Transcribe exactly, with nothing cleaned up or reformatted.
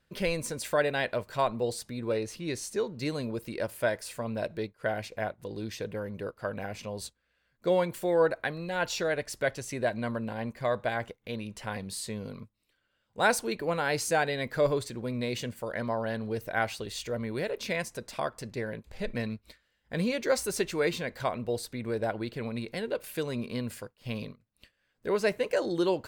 Kane, since Friday night of Cotton Bowl Speedways, he is still dealing with the effects from that big crash at Volusia during Dirt Car Nationals. Going forward, I'm not sure I'd expect to see that number nine car back anytime soon. Last week when I sat in and co-hosted Wing Nation for M R N with Ashley Stremme, we had a chance to talk to Darren Pittman, and he addressed the situation at Cotton Bowl Speedway that weekend when he ended up filling in for Kane. There was, I think, a little